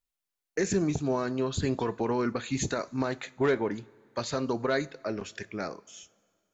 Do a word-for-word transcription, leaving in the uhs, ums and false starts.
Ese mismo año se incorporó el bajista Mike Gregory, pasando Bright a los teclados.